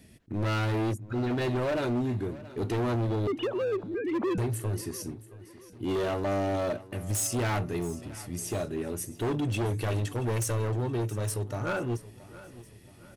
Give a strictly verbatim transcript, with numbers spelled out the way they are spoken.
Mas minha melhor amiga, eu tenho uma amiga da infância, assim, e ela é viciada em One Piece, viciada, e ela, assim, todo dia que a gente conversa, ela em algum momento vai soltar, ah,